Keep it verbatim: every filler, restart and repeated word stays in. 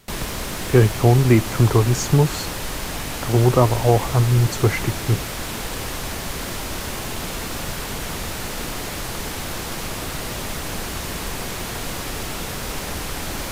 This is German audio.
Die Region lebt vom Tourismus, droht aber auch an ihm zu ersticken.